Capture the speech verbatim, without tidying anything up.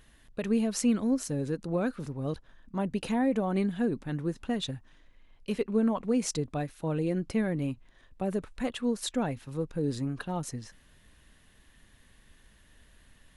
But we have seen also that the work of the world might be carried on in hope and with pleasure, if it were not wasted by folly and tyranny, by the perpetual strife of opposing classes.